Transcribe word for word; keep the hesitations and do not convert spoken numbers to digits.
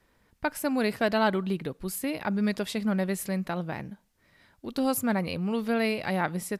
Pak jsem mu rychle dala dudlík do pusy, aby mi to všechno nevyslintal ven. U toho jsme na něj mluvili a já vysvětlila,